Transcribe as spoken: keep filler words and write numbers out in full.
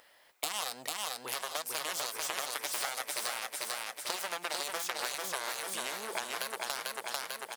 And, and we have a monthly newsletter, so don't forget to sign up for that. Please remember to leave us a rating or review on whatever platform